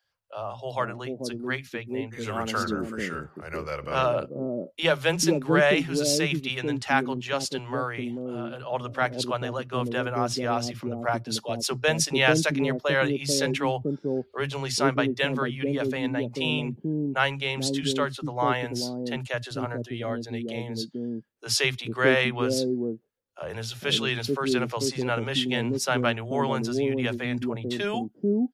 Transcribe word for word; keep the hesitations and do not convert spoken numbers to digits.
uh, wholeheartedly. It's a great fake name. He's a returner for sure. I know that about him. Uh, yeah, Vincent Gray, who's a safety, and then tackled Justin Murray uh, all to the practice squad, and they let go of Devin Asiasi from the practice squad. So Benson, yeah, second-year player at East Central, originally signed by Denver, U D F A in nineteen, nine games, two starts with the Lions, ten catches, one hundred three yards in eight games. The safety Gray was uh, in his officially in his first N F L season out of Michigan, signed by New Orleans as a U D F A in twenty-two.